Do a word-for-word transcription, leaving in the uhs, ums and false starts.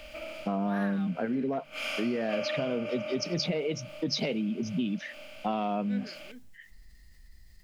Um, wow. I read a lot. Yeah, it's kind of it, it's it's it's it's heady. It's deep. Um, mm-hmm.